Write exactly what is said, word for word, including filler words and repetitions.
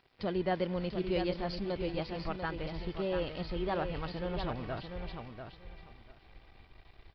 actualidad del municipio y estas noticias importantes, así que enseguida lo hacemos en unos segundos.